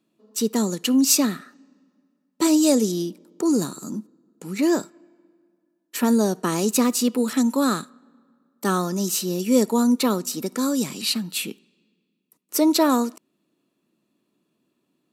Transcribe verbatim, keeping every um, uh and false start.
既到了中夏，半夜里不冷不热，穿了白夹击布汉褂，到那些月光照极的高崖上去，遵照